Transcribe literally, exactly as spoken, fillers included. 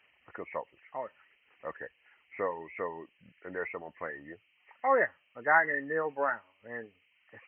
A consultant. Oh, yeah. Okay. So, so, and there's someone playing you? Oh, yeah. A guy named Neil Brown. And